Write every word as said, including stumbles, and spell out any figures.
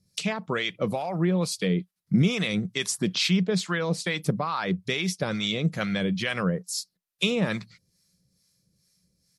cap rate of all real estate, meaning it's the cheapest real estate to buy based on the income that it generates. And